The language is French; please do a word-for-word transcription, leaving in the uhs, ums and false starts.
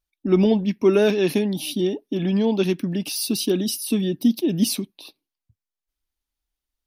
Le monde bipolaire est réunifié et l'Union des républiques socialistes soviétiques est dissoute.